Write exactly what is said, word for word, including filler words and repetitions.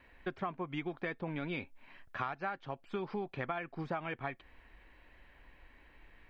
트럼프 미국 대통령이 가자 접수 후 개발 구상을 밝힌